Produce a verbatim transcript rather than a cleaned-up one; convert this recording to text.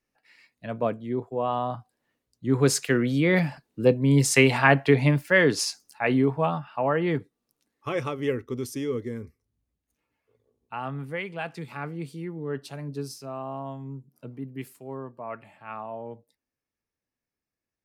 And about Yuhua, Yuhua's career, let me say hi to him first. Hi, Yuhua. How are you? Hi, Javier. Good to see you again. I'm very glad to have you here. We were chatting just um, a bit before about how